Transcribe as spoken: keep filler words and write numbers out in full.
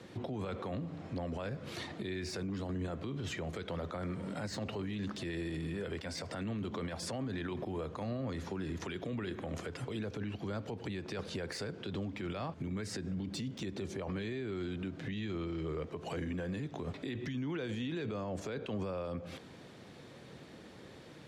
Co-vacant d'Ambray, et ça nous ennuie un peu parce qu'en fait on a quand même un centre-ville qui est avec un certain nombre de commerçants, mais les locaux vacants, il faut les, il faut les combler quoi, en fait. Il a fallu trouver un propriétaire qui accepte, donc là nous met cette boutique qui était fermée euh, depuis euh, à peu près une année quoi. Et puis nous la ville, eh ben en fait on va